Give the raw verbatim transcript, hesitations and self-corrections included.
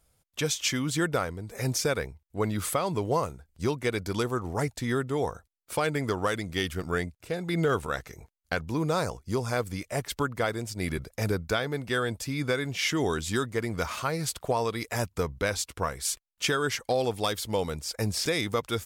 Just choose your diamond and setting. When you've found the one, you'll get it delivered right to your door. Finding the right engagement ring can be nerve-wracking. At Blue Nile, you'll have the expert guidance needed and a diamond guarantee that ensures you're getting the highest quality at the best price. Cherish all of life's moments and save up to